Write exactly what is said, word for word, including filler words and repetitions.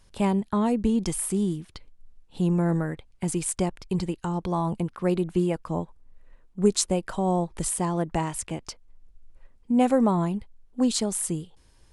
"Can I be deceived?" he murmured as he stepped into the oblong and grated vehicle, which they call the salad basket. "Never mind, we shall see."